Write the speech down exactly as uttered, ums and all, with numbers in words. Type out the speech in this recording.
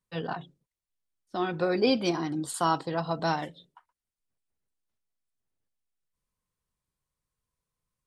Misafirler. Sonra böyleydi yani misafire haber.